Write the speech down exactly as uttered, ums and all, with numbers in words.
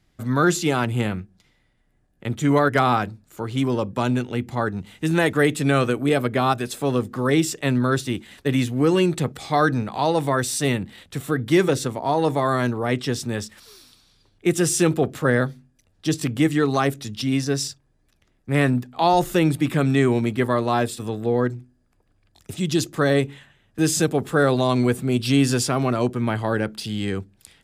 Have mercy on him and to our God, for he will abundantly pardon. Isn't that great to know that we have a God that's full of grace and mercy, that he's willing to pardon all of our sin, to forgive us of all of our unrighteousness? It's a simple prayer, just to give your life to Jesus. Man, all things become new when we give our lives to the Lord. If you just pray this simple prayer along with me, Jesus, I want to open my heart up to you.